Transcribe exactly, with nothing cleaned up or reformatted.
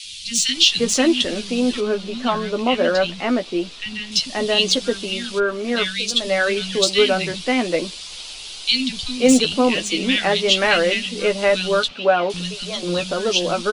Dissension seemed to have become the mother of amity, and antipathies were mere preliminaries to a good understanding. In diplomacy, as in marriage, it had worked well to begin with a little aversion.